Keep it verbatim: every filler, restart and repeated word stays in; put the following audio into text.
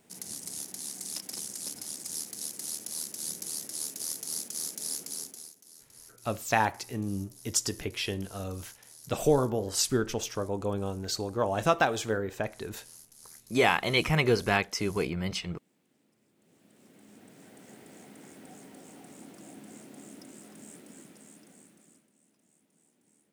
of fact in its depiction of the horrible spiritual struggle going on in this little girl. I thought that was very effective. Yeah, and it kind of goes back to what you mentioned.